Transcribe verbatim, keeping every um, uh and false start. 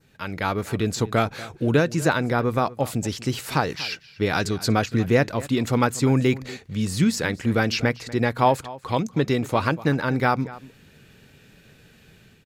Angabe für den Zucker. Oder diese Angabe war offensichtlich falsch. Wer also zum Beispiel Wert auf die Information legt, wie süß ein Glühwein schmeckt, den er kauft, kommt mit den vorhandenen Angaben